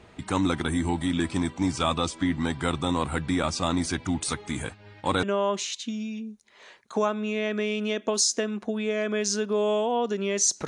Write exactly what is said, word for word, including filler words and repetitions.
कम लग रही होगी, लेकिन इतनी ज्यादा स्पीड में गर्दन और हड्डी आसानी से टूट सकती है और kłamiemy i nie postępujemy zgodnie z